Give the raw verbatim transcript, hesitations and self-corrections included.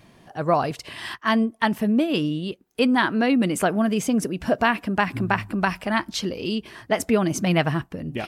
arrived. And and for me, in that moment, it's like one of these things that we put back and back and back and back, and actually, let's be honest, may never happen. Yeah.